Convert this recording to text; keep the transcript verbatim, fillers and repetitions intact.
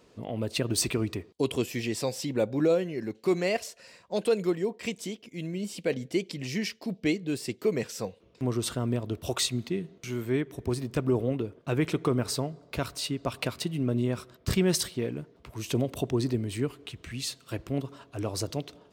en matière de sécurité. Autre sujet sensible à Boulogne, le commerce. Antoine Goliot critique une municipalité qu'il juge coupée de ses commerçants. Moi, je serai un maire de proximité. Je vais proposer des tables rondes avec le commerçant, quartier par quartier, d'une manière trimestrielle, pour justement proposer des mesures qui puissent répondre à leurs attentes